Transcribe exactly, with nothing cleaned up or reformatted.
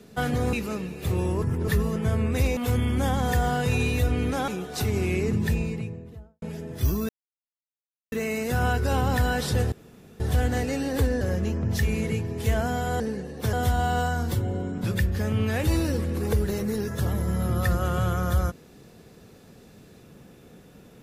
ദുഃഖങ്ങളിൽ കൂടെ നിൽക്കാം.